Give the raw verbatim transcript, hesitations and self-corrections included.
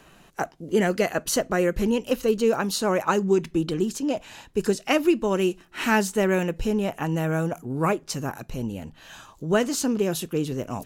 uh, you know, get upset by your opinion. If they do, I'm sorry, I would be deleting it, because everybody has their own opinion and their own right to that opinion. Whether somebody else agrees with it or not,